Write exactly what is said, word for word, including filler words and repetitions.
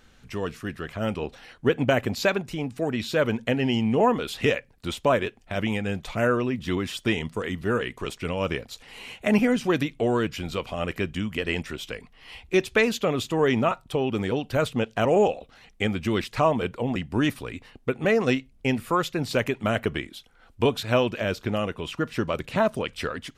George Friedrich Handel, written back in seventeen forty-seven and an enormous hit, despite it having an entirely Jewish theme for a very Christian audience. And here's where the origins of Hanukkah do get interesting. It's based on a story not told in the Old Testament at all, in the Jewish Talmud only briefly, but mainly in First and Second Maccabees, books held as canonical scripture by the Catholic Church,